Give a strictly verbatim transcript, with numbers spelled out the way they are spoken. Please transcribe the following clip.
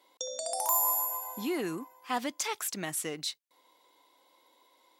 You have a text message.